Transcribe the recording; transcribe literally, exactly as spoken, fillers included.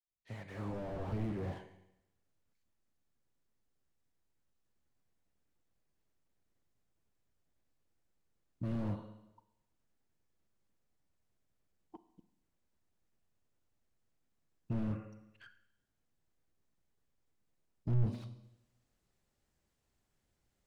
يعني هو رهيب يعني. مم. مم. مم.